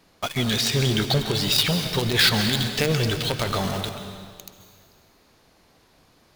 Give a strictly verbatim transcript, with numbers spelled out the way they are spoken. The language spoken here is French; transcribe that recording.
Une série de compositions pour des chants militaires et de propagande.